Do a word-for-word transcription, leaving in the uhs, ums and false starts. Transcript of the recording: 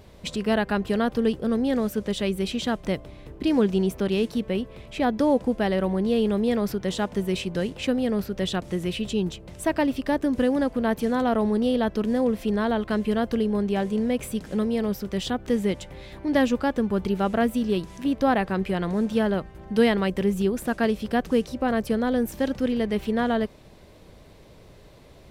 câștigarea campionatului în o mie nouă sute șaizeci și șapte, primul din istoria echipei, și a două cupe ale României în o mie nouă sute șaptezeci și doi și o mie nouă sute șaptezeci și cinci. S-a calificat împreună cu naționala României la turneul final al campionatului mondial din Mexic în o mie nouă sute șaptezeci, unde a jucat împotriva Braziliei, viitoarea campioană mondială. Doi ani mai târziu s-a calificat cu echipa națională în sferturile de finală ale